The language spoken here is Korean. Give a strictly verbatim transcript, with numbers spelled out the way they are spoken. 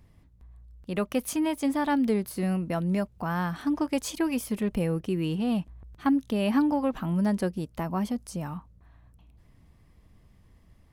이렇게 친해진 사람들 중 몇몇과 한국의 치료 기술을 배우기 위해 함께 한국을 방문한 적이 있다고 하셨지요.